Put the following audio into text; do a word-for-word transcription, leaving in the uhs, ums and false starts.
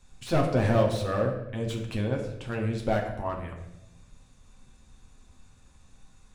Yourself to hell, sir, answered Kenneth, turning his back upon him.